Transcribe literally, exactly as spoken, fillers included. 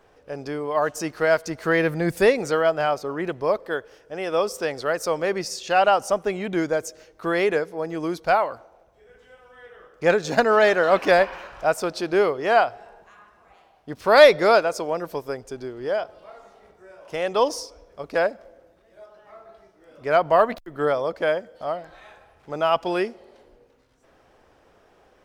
and do artsy, crafty, creative new things around the house, or read a book, or any of those things, right? So maybe shout out something you do that's creative when you lose power. Get a generator. Get a generator, okay. That's what you do, yeah. You pray, good. That's a wonderful thing to do, yeah. Candles, okay. Get out barbecue grill, okay, all right. Monopoly.